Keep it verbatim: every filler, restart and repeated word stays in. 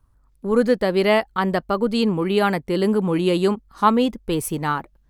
உருது தவிர, அந்தப் பகுதியின் மொழியான தெலுங்கு மொழியையும் ஹமீத் பேசினார்.